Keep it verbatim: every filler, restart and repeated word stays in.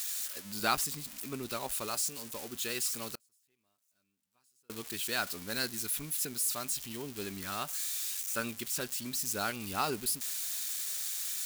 du darfst dich nicht immer nur darauf verlassen, und bei O B J ist genau das Thema, ähm, was ist er wirklich wert? Und wenn er diese fünfzehn bis zwanzig Millionen will im Jahr, dann gibt es halt Teams, die sagen, ja, du bist ein